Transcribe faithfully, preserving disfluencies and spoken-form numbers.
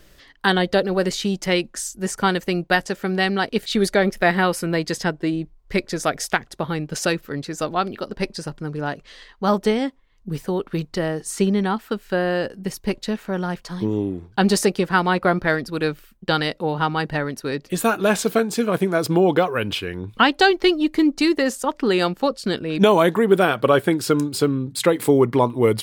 And I don't know whether she takes this kind of thing better from them. Like if she was going to their house and they just had the pictures like stacked behind the sofa and she's like, why haven't you got the pictures up? And they'll be like, well, dear, we thought we'd uh, seen enough of uh, this picture for a lifetime. Ooh. I'm just thinking of how my grandparents would have done it or how my parents would. Is that less offensive? I think that's more gut-wrenching. I don't think you can do this subtly, unfortunately. No, I agree with that, but I think some some straightforward, blunt words